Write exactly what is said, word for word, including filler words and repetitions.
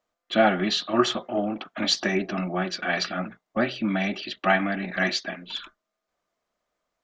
Jarvis also owned an estate on Whites Island, where he made his primary residence.